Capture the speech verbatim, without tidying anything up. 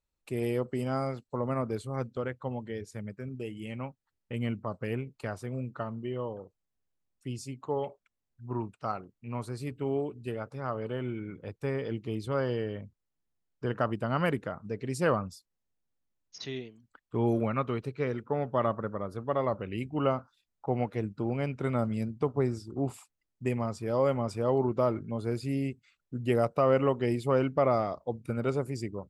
¿Qué opinas, por lo menos, de esos actores como que se meten de lleno en el papel, que hacen un cambio físico brutal? No sé si tú llegaste a ver el, este, el que hizo de, del Capitán América, de Chris Evans. Sí, Tú, bueno, tuviste que él como para prepararse para la película, como que él tuvo un entrenamiento, pues, uff, demasiado, demasiado brutal. No sé si llegaste a ver lo que hizo él para obtener ese físico.